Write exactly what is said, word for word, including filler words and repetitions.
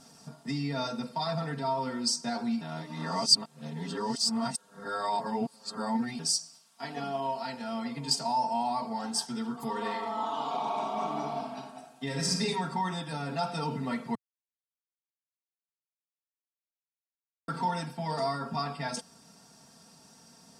The uh, the five hundred dollars that we. Uh, you're awesome. I know, I know. You can just all awe at once for the recording. Yeah, this is being recorded, uh, not the open mic portion. Recorded for our podcast.